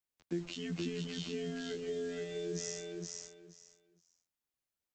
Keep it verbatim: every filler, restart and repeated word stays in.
The Q Q Q is